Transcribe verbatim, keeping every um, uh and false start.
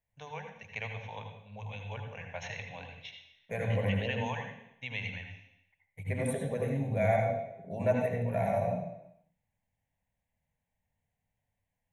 dos goles, te- creo que fue un muy buen gol por el pase de Modric. Pero, El por primer ejemplo, gol, dime, dime. es que no se puede jugar una temporada